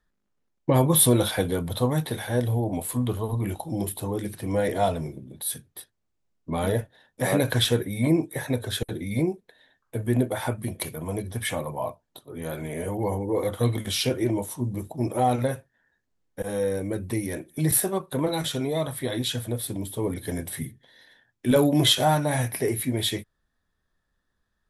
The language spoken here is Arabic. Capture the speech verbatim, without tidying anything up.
ما هو بص أقول لك حاجة، بطبيعة الحال هو المفروض الراجل يكون مستواه الاجتماعي أعلى من الست. معايا؟ إحنا معاك. كشرقيين إحنا كشرقيين بنبقى حابين كده، ما نكدبش على بعض. يعني هو هو الراجل الشرقي المفروض بيكون أعلى آه، ماديا، لسبب كمان عشان يعرف يعيشها في نفس المستوى اللي كانت فيه. لو مش أعلى هتلاقي فيه مشاكل.